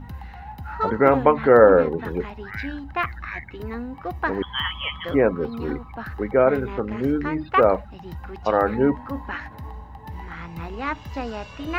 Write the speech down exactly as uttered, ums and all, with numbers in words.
Underground bunker. Again this week, we got into some newsy stuff on our new